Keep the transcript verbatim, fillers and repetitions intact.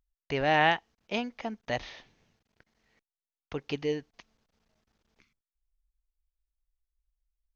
te va a encantar. Porque te...